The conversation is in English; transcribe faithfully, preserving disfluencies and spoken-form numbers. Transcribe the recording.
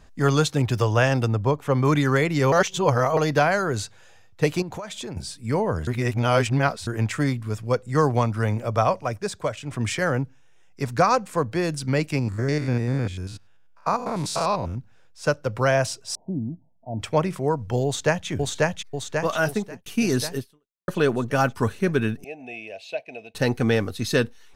You're listening to The Land and the Book from Moody Radio. Arshil Dyer is taking questions. Yours. You're intrigued with what you're wondering about, like this question from Sharon. If God forbids making graven images, how can Solomon set the brass C on twenty-four bull statues? Bull statue, bull statue, well, I think the key is, is carefully at what God prohibited in the uh, second of the Ten Commandments. He said,